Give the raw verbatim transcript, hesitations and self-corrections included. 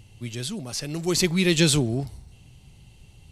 Qui Gesù, ma se non vuoi seguire Gesù,